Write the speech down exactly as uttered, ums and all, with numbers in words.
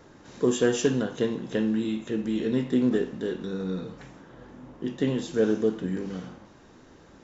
possession lah can can be can be anything that that uh you think is valuable to you lah